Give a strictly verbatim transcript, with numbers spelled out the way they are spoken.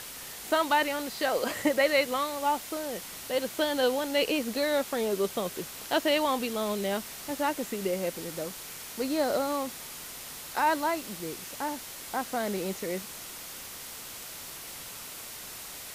somebody on the show. They they long lost son. They the son of one of their ex-girlfriends or something. I said it won't be long now. I said I can see that happening though. But yeah, um, I like this. I I find it interesting.